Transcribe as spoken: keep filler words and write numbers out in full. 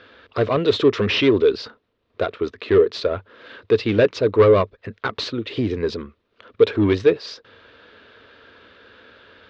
I've understood from Shielders, that was the curate, sir, that he lets her grow up in absolute heathenism. But who is this?